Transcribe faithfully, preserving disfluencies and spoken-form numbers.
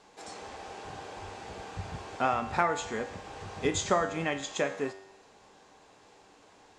um, power strip. It's charging. I just checked this.